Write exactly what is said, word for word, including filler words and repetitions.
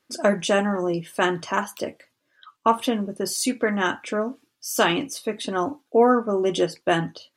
are generally fantastic, often with a supernatural, science-fictional, or religious bent.